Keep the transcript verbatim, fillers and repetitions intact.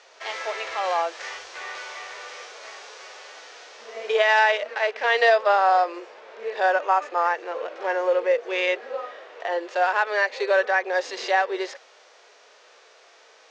and Courtney Kellogg. Yeah, I, I kind of um, heard it last night and it went a little bit weird, and so I haven't actually got a diagnosis yet. We just